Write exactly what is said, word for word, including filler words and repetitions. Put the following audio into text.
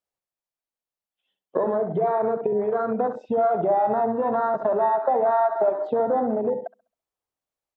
ओम ज्ञानतिमिरन्धस्य ज्ञानाञ्जनशलाकया चक्षुरुन्मीलितं